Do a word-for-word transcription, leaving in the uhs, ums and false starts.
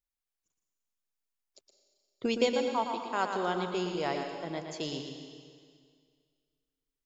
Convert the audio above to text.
Dw i ddim yn hoffi cadw anifeiliaid yn y tŷ.